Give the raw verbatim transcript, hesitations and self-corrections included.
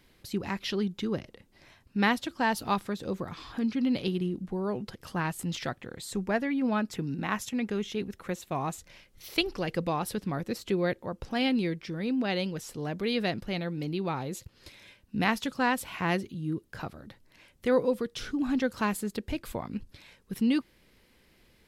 so you actually do it. Masterclass offers over one hundred eighty world-class instructors, so whether you want to master negotiate with Chris Voss, think like a boss with Martha Stewart, or plan your dream wedding with celebrity event planner Mindy Wise, Masterclass has you covered. There are over two hundred classes to pick from, with new